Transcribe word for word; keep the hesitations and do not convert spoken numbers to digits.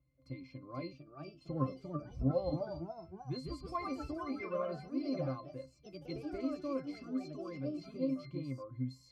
Tation right? right? Sort of, sort of. Wrong. Wrong. This was quite a story here when I was reading about this. It's based on a true story of a teenage gamer who